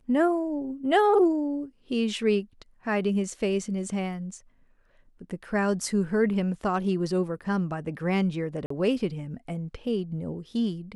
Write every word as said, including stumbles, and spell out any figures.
"No, no!" he shrieked, hiding his face in his hands. But the crowds who heard him thought he was overcome by the grandeur that awaited him and paid no heed.